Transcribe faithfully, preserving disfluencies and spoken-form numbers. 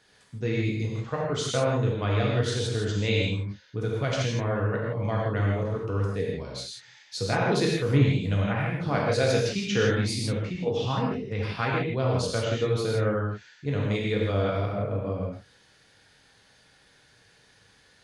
the improper spelling of my younger sister's name with a question mark, mark around what her birthday was. So that was it for me, you know, and I hadn't caught, as, as a teacher, these, you know, people hide it. They hide it well, especially those that are, you know, maybe of a, of a